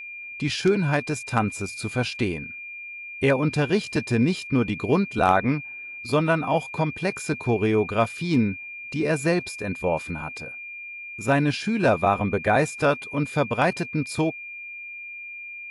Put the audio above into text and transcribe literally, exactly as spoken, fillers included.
die Schönheit des Tanzes zu verstehen. Er unterrichtete nicht nur die Grundlagen, sondern auch komplexe Choreografien, die er selbst entworfen hatte. Seine Schüler waren begeistert und verbreiteten Zob